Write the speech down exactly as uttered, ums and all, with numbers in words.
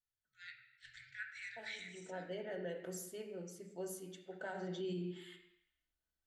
Tá de brincadeira, não é possível. Se fosse, tipo, caso de